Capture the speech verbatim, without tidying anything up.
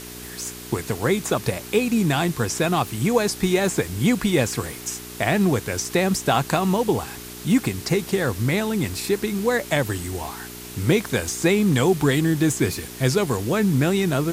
With the rates up to eighty-nine percent off U S P S and U P S rates. And with the Stamps dot com mobile app, you can take care of mailing and shipping wherever you are. Make the same no-brainer decision as over one million other